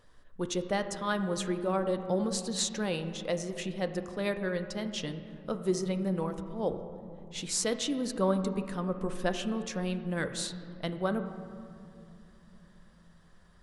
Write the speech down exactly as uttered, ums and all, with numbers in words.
which at that time was regarded almost as strange as if she had declared her intention of visiting the North Pole. She said she was going to become a professional trained nurse, and when a